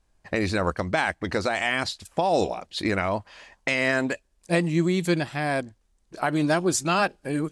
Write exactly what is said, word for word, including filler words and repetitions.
and he's never come back because I asked follow-ups, you know, and... And you even had, I mean, that was not,